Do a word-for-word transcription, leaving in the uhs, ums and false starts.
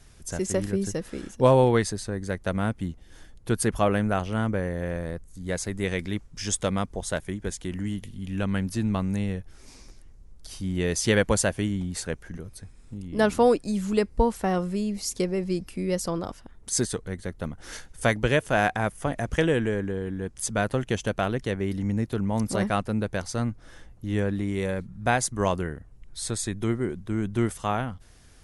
sa c'est fille. C'est sa fille, là, sa fille. Oui, oui, oui, c'est ça, exactement. Puis tous ses problèmes d'argent, ben, il essaie de les régler justement pour sa fille, parce que lui, il l'a même dit de m'emmener qu'il euh, s'il n'y avait pas sa fille, il serait plus là, tu sais. Il... Dans le fond, il voulait pas faire vivre ce qu'il avait vécu à son enfant. C'est ça, exactement. Fait que bref, à, à fin, après le, le, le, le petit battle que je te parlais, qui avait éliminé tout le monde, une ouais. cinquantaine de personnes, il y a les euh, Bass Brothers. Ça, c'est deux, deux, deux frères.